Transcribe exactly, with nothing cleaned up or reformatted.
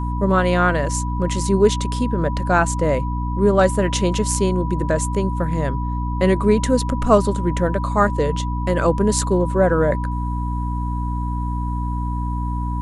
Romanianus, much as he wished to keep him at Tagaste, realized that a change of scene would be the best thing for him, and agreed to his proposal to return to Carthage and open a school of rhetoric.